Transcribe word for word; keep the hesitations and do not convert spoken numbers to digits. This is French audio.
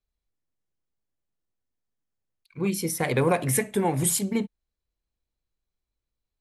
Oui, c'est ça. Et ben voilà, exactement. Vous ciblez